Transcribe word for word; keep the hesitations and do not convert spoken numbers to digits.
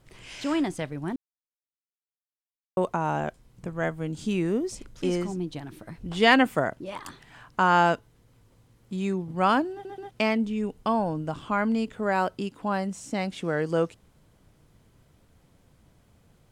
Join us, everyone. Uh, the Reverend Hughes. Please is call me Jennifer. Jennifer. Yeah. Uh, you run and you own the Harmony Corral Equine Sanctuary located